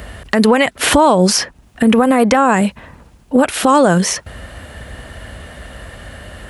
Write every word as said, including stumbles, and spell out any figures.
And when it falls, and when I die, what follows?